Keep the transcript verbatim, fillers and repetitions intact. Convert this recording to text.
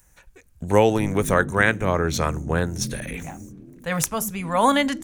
rolling with our granddaughters on Wednesday. Yeah. They were supposed to be rolling into